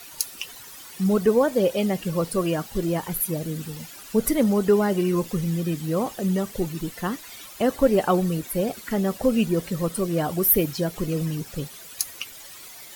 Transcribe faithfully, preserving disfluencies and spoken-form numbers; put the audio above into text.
Mũndũ wothe ena kĩhoto gĩa kũrĩa aciarĩirwo. Gũtirĩ mũndũ wagĩrĩirwo kũhinyĩrĩrio na kũgirĩka ekũrĩa aumĩte kana kũgirio kĩhoto gĩa gũcenjia kũrĩa aumĩte.